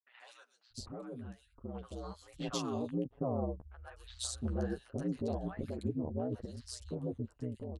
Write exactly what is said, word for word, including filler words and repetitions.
Heavens, what a lovely child. And they were so glad that they could not wake him. But they didn't sleep off the people.